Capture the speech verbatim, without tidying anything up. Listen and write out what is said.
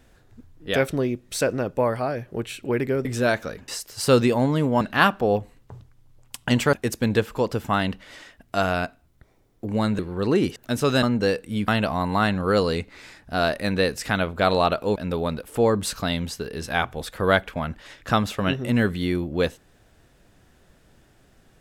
Yeah. Definitely setting that bar high, which way to go. Exactly. So the only one, Apple, it's been difficult to find uh, one that released. And so then one that you find online really, uh, and that's kind of got a lot of, and the one that Forbes claims that is Apple's correct one, comes from an mm-hmm. interview with